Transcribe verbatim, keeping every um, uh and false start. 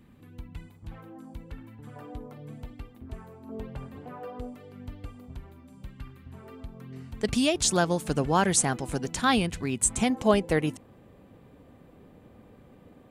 The pH level for the water sample for the Tyant reads ten point three three.